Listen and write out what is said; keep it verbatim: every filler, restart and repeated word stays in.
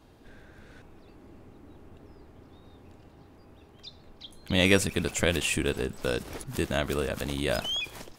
I mean, I guess I could have tried to shoot at it, but did not really have any uh,